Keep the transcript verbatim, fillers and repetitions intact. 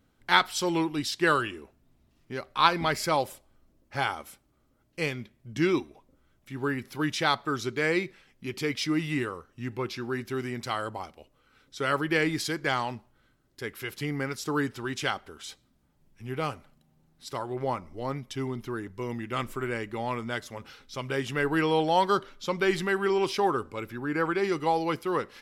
absolutely scare you. You know, I myself have and do. If you read three chapters a day, it takes you a year, you but you read through the entire Bible. So every day you sit down, take fifteen minutes to read three chapters, and you're done. Start with one, one, two, and three. Boom, you're done for today. Go on to the next one. Some days you may read a little longer. Some days you may read a little shorter. But if you read every day, you'll go all the way through it.